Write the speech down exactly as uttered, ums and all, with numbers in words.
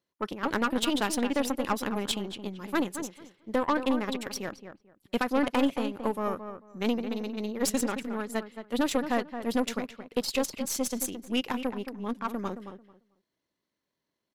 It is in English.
working out. I'm not going to change that, so maybe there's something else I'm going to change in my finances. There aren't any magic tricks here. If I've learned anything over many, many, many, many, many years as an entrepreneur, is that there's no shortcut, there's no trick. It's just consistency, week after week, month after month.